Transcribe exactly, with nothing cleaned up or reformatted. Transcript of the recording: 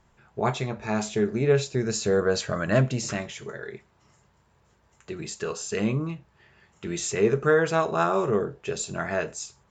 watching a pastor lead us through the service from an empty sanctuary. Do we still sing? Do we say the prayers out loud or just in our heads?